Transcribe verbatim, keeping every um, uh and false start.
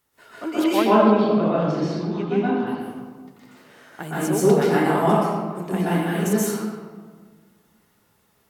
Und ich freue mich über eure Besuch hier bei Wall. Ein so kleiner Ort und ein eigenes